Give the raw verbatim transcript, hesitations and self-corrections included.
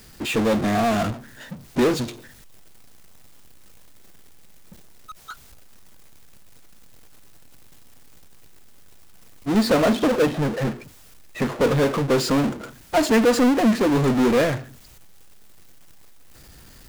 chegou a ganhar peso? Isso é mais importante, né? Recuperação. Ah, se bem que você não tem que ser gordura, é?